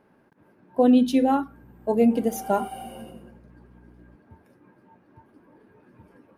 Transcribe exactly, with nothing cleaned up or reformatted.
Konnichiwa, o genki desu ka?